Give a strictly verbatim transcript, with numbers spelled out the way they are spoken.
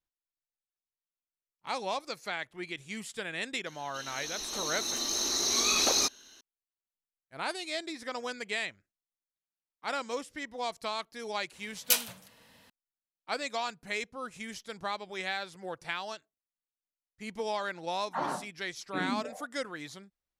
I love the fact we get Houston and Indy tomorrow night. That's terrific. And I think Indy's going to win the game. I know most people I've talked to like Houston. I think on paper, Houston probably has more talent. People are in love with C J Stroud, and for good reason.